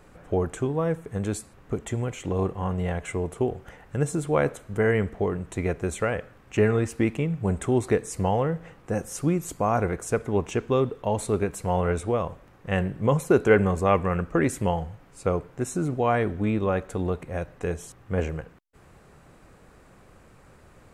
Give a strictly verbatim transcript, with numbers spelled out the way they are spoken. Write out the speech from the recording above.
poor tool life and just put too much load on the actual tool. And this is why it's very important to get this right. Generally speaking, when tools get smaller, that sweet spot of acceptable chip load also gets smaller as well. And most of the thread mills I've run are pretty small, so this is why we like to look at this measurement.